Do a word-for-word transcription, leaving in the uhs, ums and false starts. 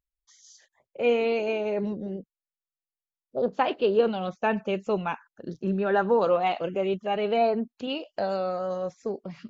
E, mm, sai che io, nonostante insomma il il mio lavoro è organizzare eventi, eh, su